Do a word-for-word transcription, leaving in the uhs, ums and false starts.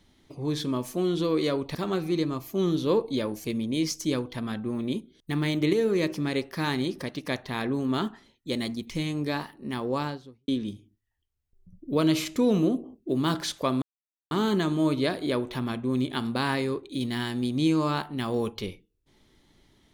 kuhusu mafunzo ya uta, kama vile mafunzo ya ufeministi ya utamaduni na maendeleo ya Kimarekani katika taaluma yanajitenga na wazo hili. Wanashutumu uMarx kwa maana moja ya utamaduni ambayo inaaminiwa na wote.